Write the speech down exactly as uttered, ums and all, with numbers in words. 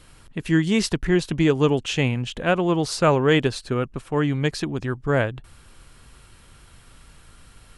If your yeast appears to be a little changed, add a little saleratus to it before you mix it with your bread.